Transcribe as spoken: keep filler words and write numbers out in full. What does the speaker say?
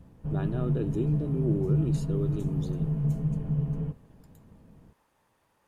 Meɛna ula d ayen llan wuguren yesserwat ilmeẓyen.